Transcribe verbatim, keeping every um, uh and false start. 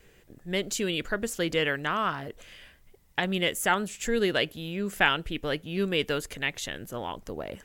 meant to and you purposely did or not, I mean, it sounds truly like you found people, like you made those connections along the way.